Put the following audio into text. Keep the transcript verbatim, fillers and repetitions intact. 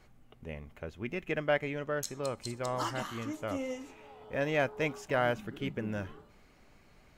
then, because we did get him back at university. Look, he's all happy and stuff. And yeah, thanks guys for keeping the